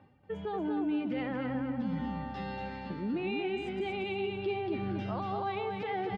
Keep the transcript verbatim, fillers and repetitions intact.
Slow me down, mistaken, always.